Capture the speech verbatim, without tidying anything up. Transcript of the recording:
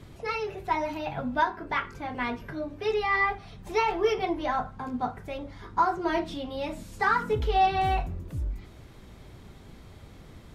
It's Nanny Casella here and welcome back to a magical video. Today we're going to be unboxing Osmo Genius Starter Kit.